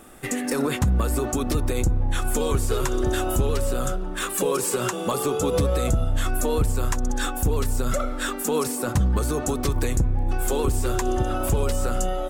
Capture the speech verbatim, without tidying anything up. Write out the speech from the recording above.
E ué, mas o puto tem força, força, força. Mas o puto tem força, força, força. Mas o puto tem força, força.